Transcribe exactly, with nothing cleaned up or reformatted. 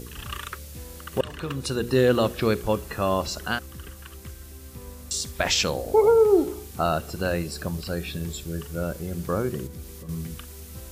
Welcome to the Dear Lovejoy podcast and special. Uh, today's conversation is with uh, Ian Brodie from